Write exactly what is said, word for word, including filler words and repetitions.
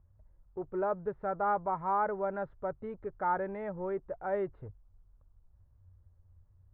उपलब्ध सदाबहार वनस्पतिक कारणेँ होइत अछि।